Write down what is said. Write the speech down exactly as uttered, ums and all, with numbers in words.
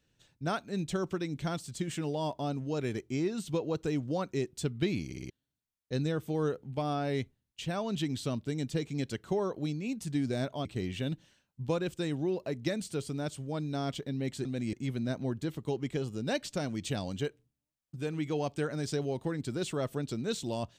not interpreting constitutional law on what it is, but what they want it to be. And therefore, by challenging something and taking it to court, we need to do that on occasion. But if they rule against us, and that's one notch and makes it many even that more difficult, because the next time we challenge it, then we go up there and they say, well, according to this reference and this law,